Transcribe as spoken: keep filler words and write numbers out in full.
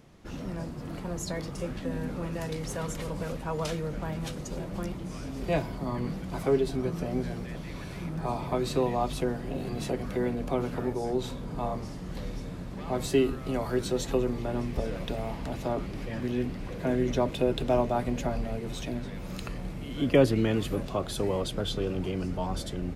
You know, kind of start to take the wind out of your sails a little bit with how well you were playing up until that point? Yeah, um, I thought we did some good things. And uh, obviously, the Lobster in the second period, and they put in a couple goals. Um, obviously, you know, hurts us, kills our momentum, but uh, I thought we did kind of a good job to, to battle back and try and uh, give us a chance. You guys have managed with puck so well, especially in the game in Boston.